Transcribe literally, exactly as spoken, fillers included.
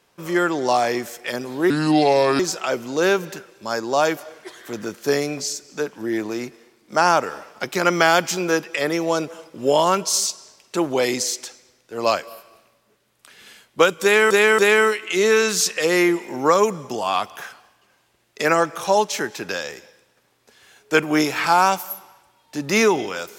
your life and realize I've lived my life for the things that really matter. I can't imagine that anyone wants to waste their life. But there, there, there is a roadblock in our culture today that we have to deal with.